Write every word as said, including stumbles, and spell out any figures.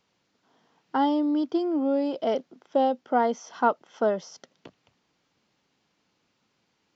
I am meeting Ruie at FairPrice Hub first